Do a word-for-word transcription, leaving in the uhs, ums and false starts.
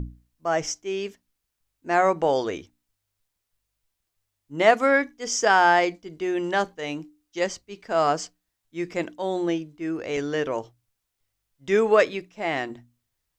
by Steve Maraboli. Never decide to do nothing just because you can only do a little. Do what you can.